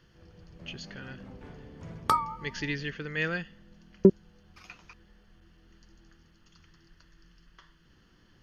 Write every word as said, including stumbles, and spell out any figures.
Just kind of makes it easier for the melee.